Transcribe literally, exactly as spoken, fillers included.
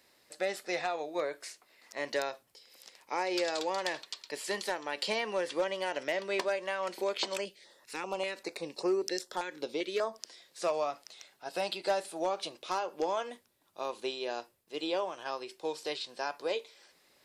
That's basically how it works. And uh, I uh, wanna, cause since uh, my camera is running out of memory right now, unfortunately, so I'm gonna have to conclude this part of the video. So uh, I thank you guys for watching part one of the uh, video on how these pull stations operate.